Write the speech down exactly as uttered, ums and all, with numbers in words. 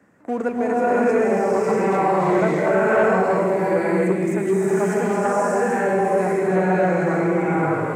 കൂടുതൽ പേരെ